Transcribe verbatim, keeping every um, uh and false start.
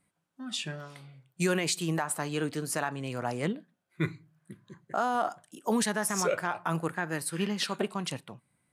Așa. Eu neștiind asta, el uitându-se la mine, eu la el. uh, omul și-a dat seama că a încurcat versurile și a oprit concertul.